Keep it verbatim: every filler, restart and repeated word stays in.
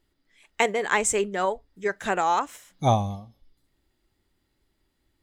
and then I say, no, you're cut off. Uh.